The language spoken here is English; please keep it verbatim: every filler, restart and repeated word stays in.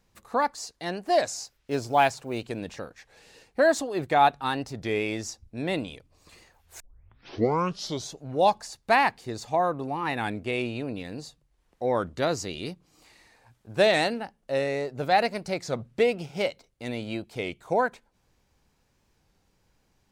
Crux, and this is Last Week in the Church. Here's what we've got on today's menu. Francis walks back his hard line on gay unions, or does he? Then uh, the Vatican takes a big hit in a U K court.